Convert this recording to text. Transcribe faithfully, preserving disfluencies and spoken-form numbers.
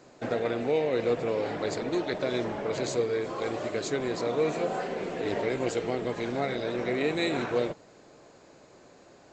Tacuarembó, el otro en Paysandú, que están en proceso de planificación y desarrollo, y esperemos se puedan confirmar el año que viene y puedan